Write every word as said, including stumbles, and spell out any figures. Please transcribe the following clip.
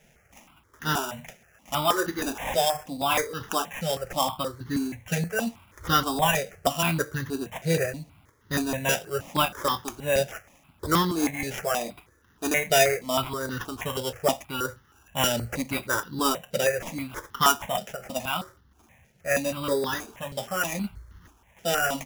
Um, I wanted to get a soft light reflection on the top of the painting, so the light behind the painting is hidden, and then that reflects off of this. Normally you'd use like an eight by eight muslin or some sort of reflector um, to get that look, but I just used cardstock, that's what I have. And then a little light from behind. Um,